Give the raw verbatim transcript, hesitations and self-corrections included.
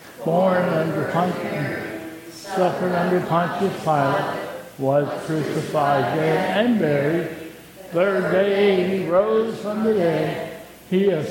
born under Pontius, suffered under Pontius Pilate, was crucified, dead, and buried. Third day he rose from the dead. He